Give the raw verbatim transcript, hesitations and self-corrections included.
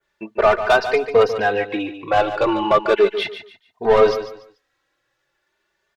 Broadcasting personality Malcolm Muggeridge was